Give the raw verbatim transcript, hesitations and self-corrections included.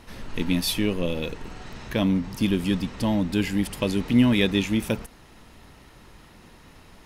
Et bien sûr, euh, comme dit le vieux dicton, deux juifs, trois opinions. Il y a des juifs